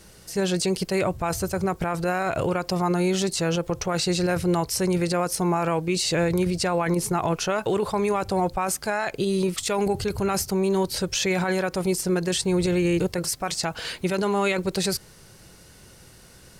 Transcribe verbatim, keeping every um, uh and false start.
że dzięki tej opasce tak naprawdę uratowano jej życie, że poczuła się źle w nocy, nie wiedziała, co ma robić, nie widziała nic na oczy. Uruchomiła tą opaskę i w ciągu kilkunastu minut przyjechali ratownicy medyczni i udzielili jej tego wsparcia. Nie wiadomo, jakby to się